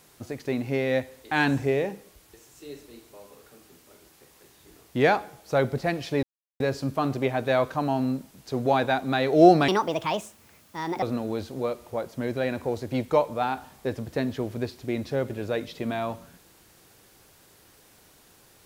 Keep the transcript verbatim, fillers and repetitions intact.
sixteen here and here. It's a C S V file, but the contents won't be fixed. Yeah, so potentially there's some fun to be had there. I'll come on to why that may or may not be the case. Um, it doesn't always work quite smoothly, and of course if you've got that, there's the potential for this to be interpreted as H T M L.